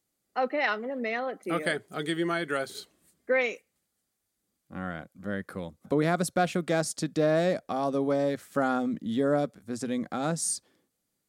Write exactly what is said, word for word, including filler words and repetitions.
Okay, I'm going to mail it to you. Okay, I'll give you my address. Great. All right, very cool. But we have a special guest today, all the way from Europe, visiting us.